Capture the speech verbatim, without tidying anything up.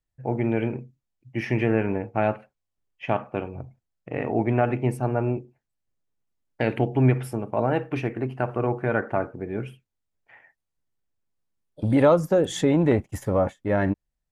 O günlerin düşüncelerini, hayat şartlarını, e, o günlerdeki insanların e, toplum yapısını falan hep bu şekilde kitapları okuyarak takip ediyoruz. Biraz da şeyin de etkisi var. Yani